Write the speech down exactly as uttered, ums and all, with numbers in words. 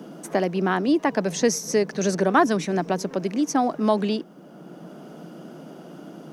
z telebimami, tak aby wszyscy, którzy zgromadzą się na placu pod Iglicą, mogli